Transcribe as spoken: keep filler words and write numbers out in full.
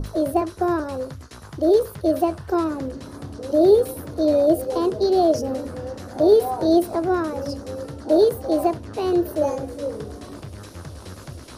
is a ball. This is a comb. This is an eraser. This is a watch. This is a pencil.